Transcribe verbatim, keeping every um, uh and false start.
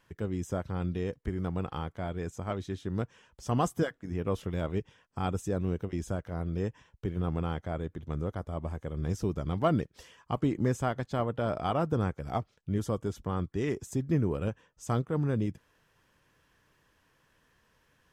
එක වීසා කාණ්ඩයේ පිරිනමන ආකාරය සහ විශේෂයෙන්ම සමස්තයක් විදිහට ඕස්ට්‍රේලියාවේ හාරසිය අනූ එක වීසා කාණ්ඩයේ පිරිනමන ආකාරය පිළිබඳව කතා බහ කරන්නයි සූදානම් වන්නේ. අපි මේ සාකච්ඡාවට ආරාධනා කළා නිව් සවුත් වේල්ස් ප්‍රාන්තයේ සිඩ්නි නුවර සංක්‍රමණ නීති